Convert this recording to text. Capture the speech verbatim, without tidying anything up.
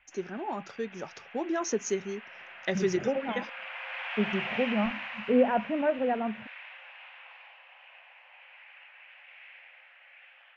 C'était vraiment un truc, genre trop bien cette série. Elle Mais faisait trop trop bien. rire. C'était trop bien. Et après, moi, je regarde un